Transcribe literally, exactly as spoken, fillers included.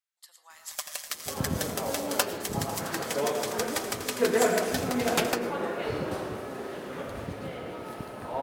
to the wise man.